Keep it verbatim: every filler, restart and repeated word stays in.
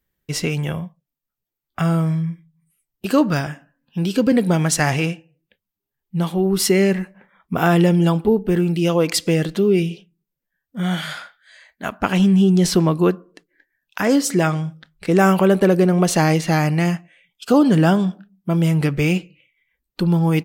sa inyo. Um, ikaw ba? Hindi ka ba nagmamasahe? Naku, sir. Maalam lang po pero hindi ako eksperto eh. Ah, napakahinhi niya sumagot. Ayos lang. Kailangan ko lang talaga ng masahe sana. Ikaw na lang, mamayang gabi. Tumango